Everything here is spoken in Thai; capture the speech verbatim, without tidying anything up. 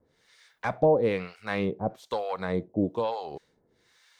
Apple เองใน App Store ใน Google